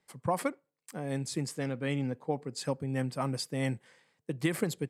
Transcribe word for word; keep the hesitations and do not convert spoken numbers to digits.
for profit. And since then, I've been in the corporates helping them to understand the difference between